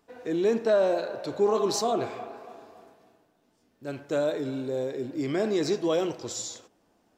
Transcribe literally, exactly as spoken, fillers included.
اللي انت تكون رجل صالح. ده انت الإيمان يزيد وينقص.